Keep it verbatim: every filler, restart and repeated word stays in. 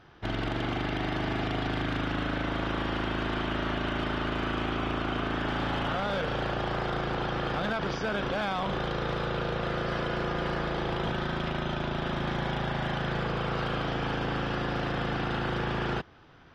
Alright. I'm gonna have to set it down.